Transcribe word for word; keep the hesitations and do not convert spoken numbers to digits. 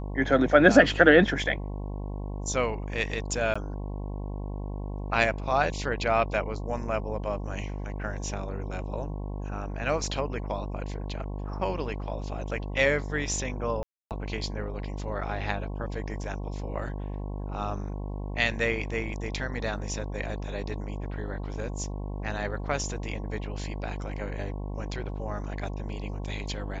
You're totally fine. This is actually kind of interesting. So it, it um, I applied for a job that was one level above my, my current salary level, um, and I was totally qualified for the job. Totally qualified. Like every single application they were looking for, I had a perfect example for. Um, and they, they, they turned me down. They said they, I, that I didn't meet the prerequisites, and I requested the individual feedback. Like I, I went through the form, I got the meeting with the H R rep,